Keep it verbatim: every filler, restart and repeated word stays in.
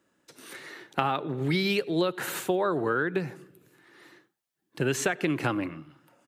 Uh, we look forward to the second coming